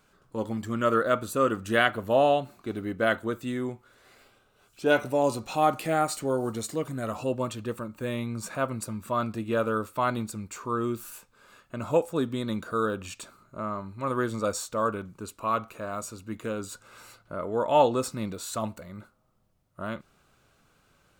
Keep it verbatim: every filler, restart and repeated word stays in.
Welcome to another episode of Jack of All. Good to be back with you. Jack of All is a podcast where we're just looking at a whole bunch of different things, having some fun together, finding some truth, and hopefully being encouraged. Um, one of the reasons I started this podcast is because uh, we're all listening to something, right?